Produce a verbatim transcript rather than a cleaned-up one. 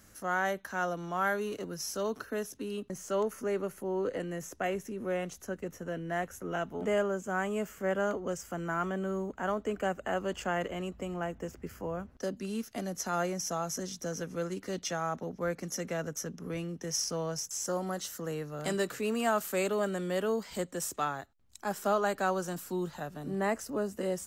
fried calamari. It was so crispy and so flavorful, and the spicy ranch took it to the next level. Their lasagna fritta was phenomenal. I don't think I've ever tried anything like this before. The beef and Italian sausage does a really good job of working together to bring this sauce so much flavor. And the creamy Alfredo in the middle hit the spot. I felt like I was in food heaven. Next was their